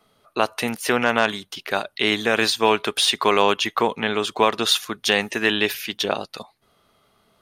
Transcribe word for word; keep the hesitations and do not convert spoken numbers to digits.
L'attenzione analitica e il risvolto psicologico nello sguardo sfuggente dell'effigiato.